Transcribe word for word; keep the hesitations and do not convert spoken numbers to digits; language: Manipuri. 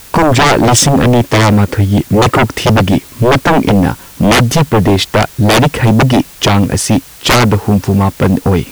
ꯀꯨꯝꯖꯥ ꯂꯤꯁꯤꯡ ꯑꯅꯤ ꯇꯔꯥꯃꯥꯊꯣꯏꯒꯤ ꯃꯀꯣꯛ ꯊꯤꯕꯒꯤ ꯃꯇꯨꯡ ꯏꯟꯅ ꯃꯙ꯭ꯌ ꯄ꯭ꯔꯗꯦꯁꯇ ꯂꯥꯏꯔꯤꯛ ꯍꯩꯕꯒꯤ ꯆꯥꯡ ꯑꯁꯤ ꯆꯥꯗ ꯍꯨꯝꯐꯨ ꯃꯥꯄꯟ ꯑꯣꯏ꯫